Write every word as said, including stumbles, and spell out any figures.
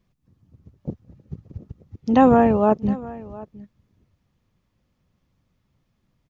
давай ладно